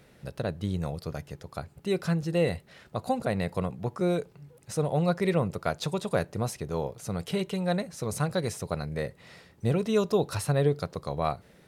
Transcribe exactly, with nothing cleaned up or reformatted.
だったら D の音だけとかっていう感じで、まあ、今回ねこの僕その音楽理論とかちょこちょこやってますけど、その経験がねそのさんかげつとかなんで、メロディーをどう重ねるかとかは